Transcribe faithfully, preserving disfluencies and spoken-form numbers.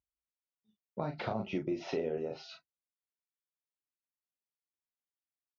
Why can't you be serious?